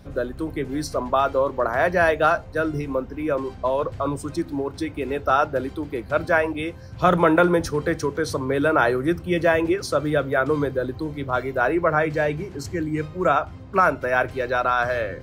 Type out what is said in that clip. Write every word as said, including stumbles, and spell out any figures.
दलितों के बीच संवाद और बढ़ाया जाएगा। जल्द ही मंत्री अनु, और अनुसूचित मोर्चे के नेता दलितों के घर जाएंगे। हर मंडल में छोटे छोटे सम्मेलन आयोजित किए जाएंगे। सभी अभियानों में दलितों की भागीदारी बढ़ाई जाएगी। इसके लिए पूरा प्लान तैयार किया जा रहा है।